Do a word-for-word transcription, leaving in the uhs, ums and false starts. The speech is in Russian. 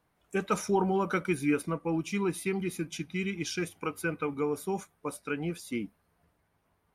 Эта формула, как известно, получила семьдесят четыре и шесть десятых процента голосов по стране всей.